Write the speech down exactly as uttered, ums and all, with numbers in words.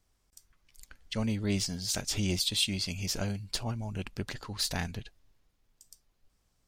Johnny reasons that he is just using his own time-honored biblical standard.